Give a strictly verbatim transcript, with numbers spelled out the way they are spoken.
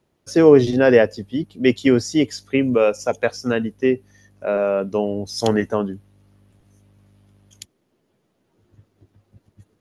assez original et atypique, mais qui aussi exprime euh, sa personnalité euh, dans son étendue.